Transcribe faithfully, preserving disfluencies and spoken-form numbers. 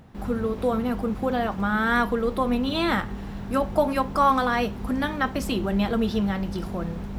คุณรู้ตัวไหมเนี่ยคุณพูดอะไรออกมาคุณรู้ตัวไหมเนี่ยยกกงยกกองอะไรคุณนั่งนับไปสิวันนี้เรามีทีมงานกี่คน